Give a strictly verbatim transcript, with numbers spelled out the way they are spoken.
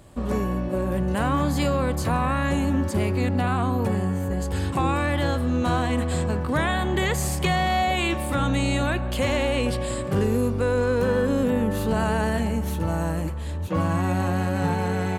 Bluebird, now's your time. Take it now with this heart of mine. A grand escape from your cage. Bluebird, fly, fly, fly.